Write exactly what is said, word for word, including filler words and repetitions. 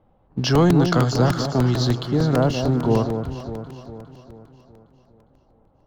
джой на казахском языке russian гор